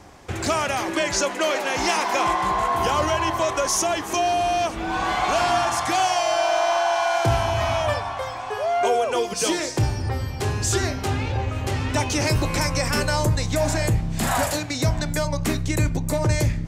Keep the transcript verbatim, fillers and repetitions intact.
Carter, make some noise now, Yaka. Y'all ready for the cypher? Let's go! Oh, an overdose. Shit, 딱히 행복한 게 하나 없네 요새. 별 의미 없는 명언 그 길을 붓고네.